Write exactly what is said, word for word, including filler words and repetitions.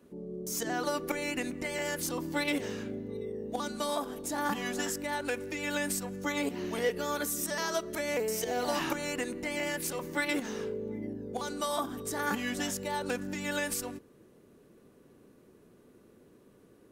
Celebrate and dance so free. One more time. Music's got me feeling so free. We're gonna celebrate. Celebrate and dance so free. One more time. Music's got me feeling so free.